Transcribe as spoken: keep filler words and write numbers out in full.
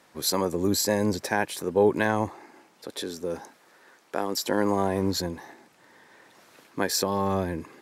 with some of the loose ends attached to the boat now, such as the bow and stern lines and my saw and